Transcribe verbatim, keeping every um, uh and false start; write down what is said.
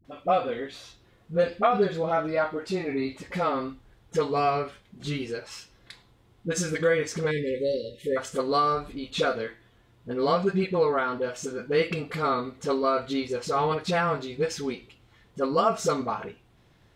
of others, then others will have the opportunity to come to love Jesus. This is the greatest commandment of all, for us to love each other and love the people around us so that they can come to love Jesus. So I want to challenge you this week to love somebody.